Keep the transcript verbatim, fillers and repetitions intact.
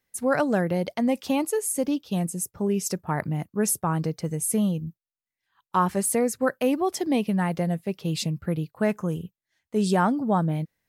were alerted and the Kansas City, Kansas Police Department responded to the scene. Officers were able to make an identification pretty quickly. The young woman